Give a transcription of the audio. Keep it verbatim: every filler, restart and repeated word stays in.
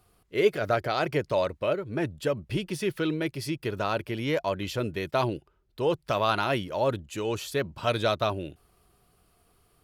ایک اداکار کے طور پر، میں جب بھی کسی فلم میں کسی کردار کے لیے آڈیشن دیتا ہوں تو توانائی اور جوش سے بھر جاتا ہوں۔